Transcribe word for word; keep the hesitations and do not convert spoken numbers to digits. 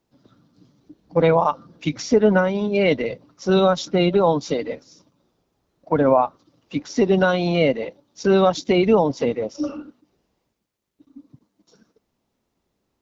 これは ピクセルナインエー で通話している音声です。これは ピクセルナインエー で通話している音声です。